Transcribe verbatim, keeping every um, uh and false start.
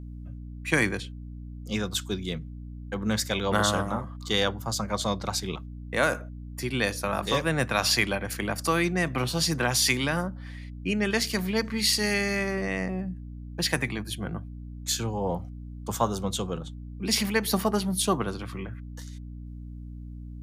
Ποιο είδες? Είδα το Squid Game. Εμπνεύστηκα λίγο από σένα και αποφάσισα να κάτσω να το τρασίλα. Ε, τι λες τώρα, αυτό ε. δεν είναι τρασίλα ρε φίλε. Αυτό είναι μπροστά στην τρασίλα. Είναι λες και βλέπεις ε... πες κάτι εκλεπτισμένο. Ξέρω εγώ, το φάντασμα της όπερας. Λες και βλέπεις το φάντασμα της όπερας ρε φίλε.